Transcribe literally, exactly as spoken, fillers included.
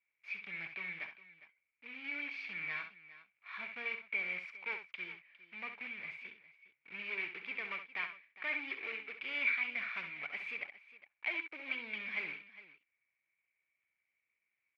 ꯁꯤꯒꯤ ꯃꯇꯨꯡꯗ ꯃꯤꯑꯣꯏꯁꯤꯡꯅ ꯍꯕꯜ ꯇꯦꯂꯦꯁꯀꯣꯞꯀꯤ ꯃꯒꯨꯟ ꯑꯁꯤ ꯃꯤꯑꯣꯏꯕꯒꯤꯗꯃꯛꯇ ꯀꯔꯤ ꯑꯣꯏꯕꯒꯦ ꯍꯥꯏꯅ ꯍꯪꯕ ꯑꯁꯤꯗ ꯑꯩ ꯄꯨꯛꯅꯤꯡ ꯅꯤꯡꯍꯜꯂꯤ꯫